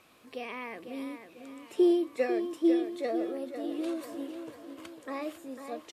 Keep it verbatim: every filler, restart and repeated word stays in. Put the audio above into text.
Gabby, teacher, teacher, where do you see? I see such